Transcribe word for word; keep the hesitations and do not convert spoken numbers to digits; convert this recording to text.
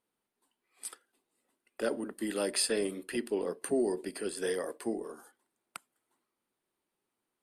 That would be like saying people are poor because they are poor.